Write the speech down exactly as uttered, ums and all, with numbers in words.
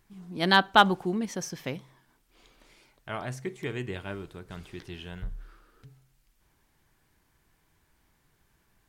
Il n'y en a pas beaucoup, mais ça se fait. Alors, est-ce que tu avais des rêves, toi, quand tu étais jeune ?